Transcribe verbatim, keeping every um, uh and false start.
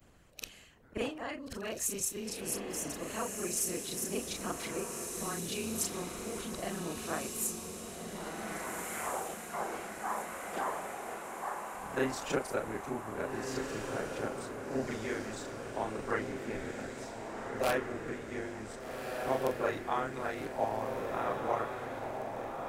Being able to access these resources will help researchers in each country find genes for important animal traits. These chips that we're talking about, these sixty-K chips, will be used on the breeding candidates. They will be used probably only on uh, what